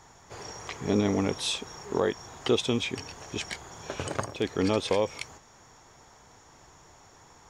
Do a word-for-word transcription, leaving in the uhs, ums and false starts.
And then when it's right distance, you just take your nuts off.